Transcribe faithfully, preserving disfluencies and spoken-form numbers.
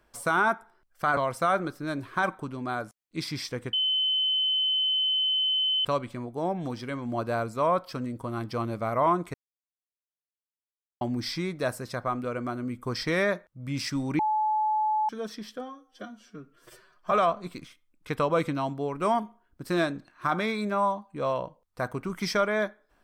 ساعت فرار ساعت مثلا هر کدوم از این شش تا کتابی که میگم مجرم مادرزاد، چنین کنن جانوران، که خاموشی، دست چپم داره منو میکشه، بیشوری شد شش تا چند شد. حالا کتابایی که نام بردم مثلا همه اینا یا تک و توکی شاره